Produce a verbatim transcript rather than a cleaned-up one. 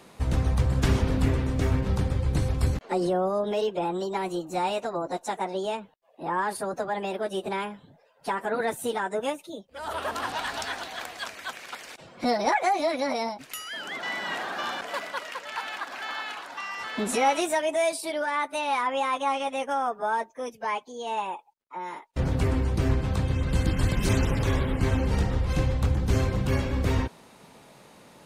अयो मेरी बहन ही ना जीत जाए, तो बहुत अच्छा कर रही है यार। शो तो पर मेरे को जीतना है, क्या करूँ, रस्सी ला दोगे उसकी? जी सभी तो शुरुआत है, अभी आगे आगे देखो बहुत कुछ बाकी है। आ...